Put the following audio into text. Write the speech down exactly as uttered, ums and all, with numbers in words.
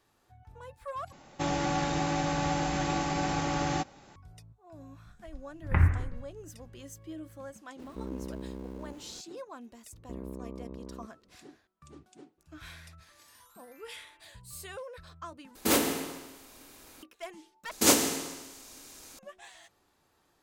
My problem. Oh, I wonder if my wings will be as beautiful as my mom's when, when she won Best Butterfly Debutante. Oh, soon I'll be then.